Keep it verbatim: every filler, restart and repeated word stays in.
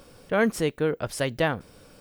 Turn Seeker upside down.